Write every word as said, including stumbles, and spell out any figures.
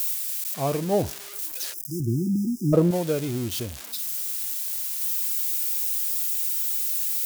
Armo. Armo där i huset.